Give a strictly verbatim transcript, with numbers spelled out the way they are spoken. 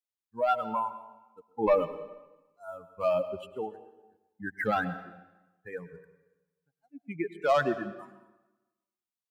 right along the flow of uh, the story you're trying to tell there. How did you get started in